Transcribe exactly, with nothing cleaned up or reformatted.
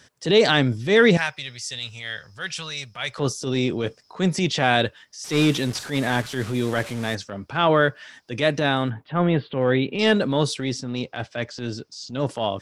Today, I'm very happy to be sitting here virtually, bi-coastally, with Quincy Chad, stage and screen actor who you'll recognize from Power, The Get Down, Tell Me a Story, and most recently, F X's Snowfall.